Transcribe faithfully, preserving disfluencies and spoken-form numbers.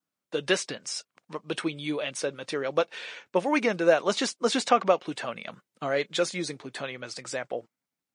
the distance between you and said material. But before we get into that, let's just let's just talk about plutonium. All right, just using plutonium as an example.